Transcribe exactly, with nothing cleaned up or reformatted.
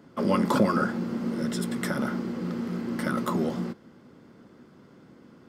on one corner. That'd just be kind of kind of cool.